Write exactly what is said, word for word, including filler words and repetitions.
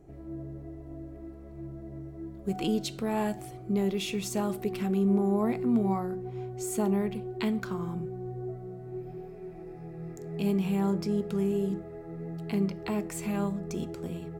With each breath, notice yourself becoming more and more centered and calm. Inhale deeply and exhale deeply.